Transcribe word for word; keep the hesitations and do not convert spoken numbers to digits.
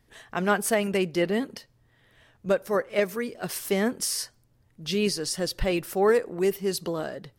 I'm not saying they didn't, but for every offense, Jesus has paid for it with his blood.